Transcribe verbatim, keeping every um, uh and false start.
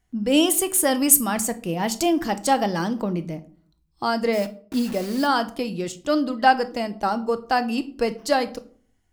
Basic service ಮಾಡ್ಸಕ್ಕೆ ಅಷ್ಟೇನ್ ಖರ್ಚಾಗಲ್ಲ ಅನ್ಕೊಂಡಿದ್ದೆ, ಆದ್ರೆ ಈಗೆಲ್ಲ ಅದ್ಕೆ ಎಷ್ಟೊಂದ್ ದುಡ್ಡಾಗತ್ತೆ ಅಂತ ಗೊತ್ತಾಗಿ ಪೆಚ್ಚಾಯ್ತು.